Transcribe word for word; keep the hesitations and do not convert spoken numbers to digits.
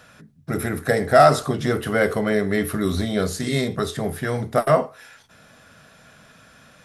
Prefiro ficar em casa, que o dia tiver como meio meio friozinho assim, para assistir um filme e tal.